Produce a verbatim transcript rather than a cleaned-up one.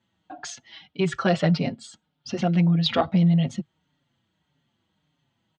is clairsentience. So something will just drop in and it's